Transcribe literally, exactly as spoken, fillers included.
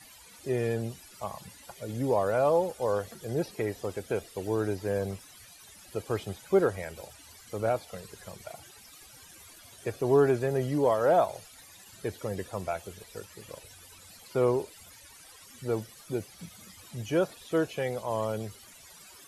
in um, a U R L, or in this case, look at this, the word is in the person's Twitter handle, so that's going to come back. If the word is in a U R L, it's going to come back as a search result. So the, the just searching on